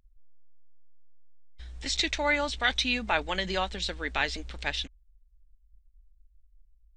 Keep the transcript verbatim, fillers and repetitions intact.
This tutorial is brought to you by one of the authors of Revising Professional.